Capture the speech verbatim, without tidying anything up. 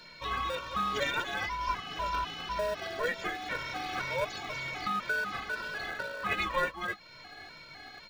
Any word word?